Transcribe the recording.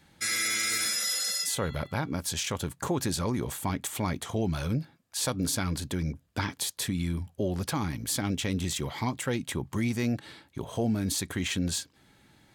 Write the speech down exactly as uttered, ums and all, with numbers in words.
Sorry about that. That's a shot of cortisol, your fight-flight hormone. Sudden sounds are doing that to you all the time. Sound changes your heart rate, your breathing, your hormone secretions.